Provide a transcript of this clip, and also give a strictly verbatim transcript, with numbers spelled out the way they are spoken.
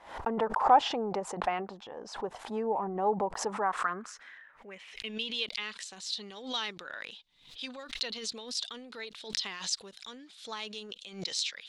under crushing disadvantages with few or no books of reference, with immediate access to no library, he worked at his most ungrateful task with unflagging industry.